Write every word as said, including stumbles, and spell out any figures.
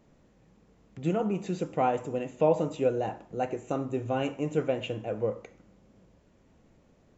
Do not be too surprised when it falls onto your lap like it's some divine intervention at work.